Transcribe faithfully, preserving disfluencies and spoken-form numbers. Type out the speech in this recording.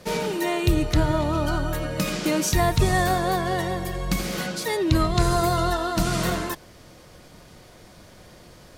泪口丢下的承诺。